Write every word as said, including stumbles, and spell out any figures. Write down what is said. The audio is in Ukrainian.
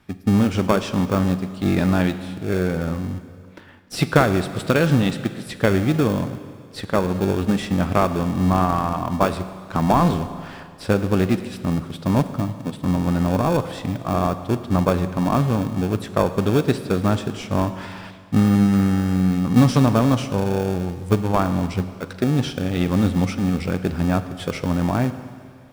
Ми вже бачимо певні такі навіть е, цікаві спостереження і цікаві відео. Цікаве було знищення граду на базі КАМАЗу. Це доволі рідкісна у них установка, в основному вони на Уралах всі, а тут на базі КАМАЗу було цікаво подивитись. Це значить, що, ну, що напевно, що вибиваємо вже активніше і вони змушені вже підганяти все, що вони мають.